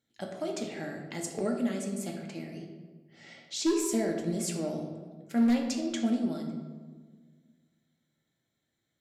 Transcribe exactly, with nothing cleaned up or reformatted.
appointed her as organizing secretary. She served in this role from nineteen twenty-one